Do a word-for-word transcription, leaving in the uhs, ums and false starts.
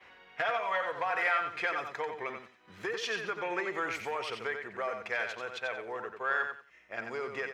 Hello, everybody. I'm Kenneth Copeland. This is the Believer's Voice of Victory broadcast. Let's have a word of prayer, and we'll get